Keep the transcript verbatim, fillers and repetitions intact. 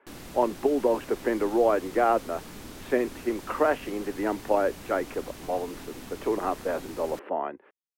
on Bulldogs defender Ryan Gardner sent him crashing into the umpire Jacob Mollinson. The two and a half thousand dollar fine.